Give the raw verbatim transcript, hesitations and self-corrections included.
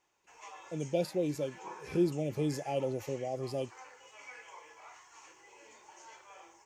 in the best way. He's like his one of his idols or favorite authors. Like